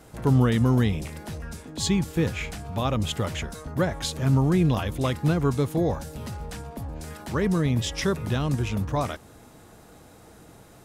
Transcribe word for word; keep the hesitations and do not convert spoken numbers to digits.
from Raymarine. See fish, bottom structure, wrecks, and marine life like never before. Raymarine's Chirp Down Vision product